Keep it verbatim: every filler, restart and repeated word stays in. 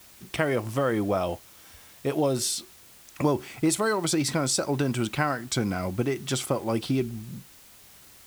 carry off very well. It was, well, it's very obviously he's kind of settled into his character now, but it just felt like he had